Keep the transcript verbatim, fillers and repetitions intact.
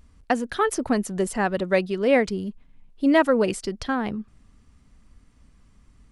As a consequence of this habit of regularity, he never wasted time.